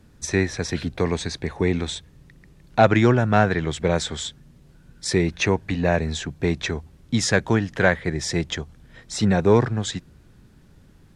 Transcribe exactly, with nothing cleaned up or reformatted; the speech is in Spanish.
César se quitó los espejuelos, abrió la madre los brazos, se echó Pilar en su pecho y sacó el traje deshecho, sin adornos y